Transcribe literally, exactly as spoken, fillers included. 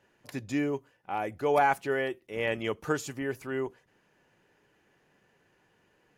to do, uh, go after it, and, you know, persevere through.